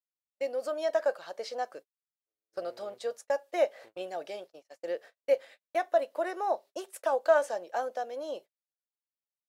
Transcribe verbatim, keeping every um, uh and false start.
で望みは高く果てしなく、そのトンチを使ってみんなを元気にさせる。でやっぱりこれもいつかお母さんに会うために